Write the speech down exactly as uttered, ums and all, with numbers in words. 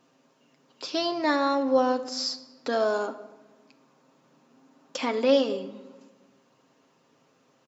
Tina was the Calais.